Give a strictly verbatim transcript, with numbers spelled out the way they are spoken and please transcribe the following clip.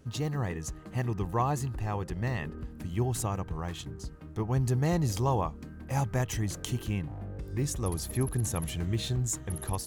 Generators handle the rise in power demand for your site operations. But when demand is lower, our batteries kick in. This lowers fuel consumption, emissions and cost